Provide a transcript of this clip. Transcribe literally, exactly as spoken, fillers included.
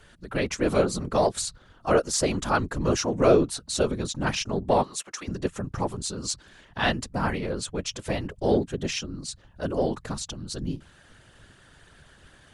The great rivers and gulfs are at the same time commercial roads serving as national bonds between the different provinces and barriers which defend old traditions and old customs and